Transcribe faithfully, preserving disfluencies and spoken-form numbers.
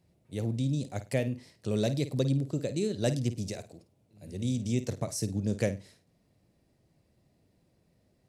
Yahudi ni akan, kalau lagi aku bagi muka kat dia, lagi dia pijak aku. Ha, jadi dia terpaksa gunakan